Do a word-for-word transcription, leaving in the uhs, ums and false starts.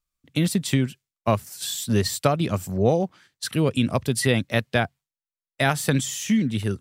Institute of the Study of War skriver i en opdatering, at der er sandsynlighed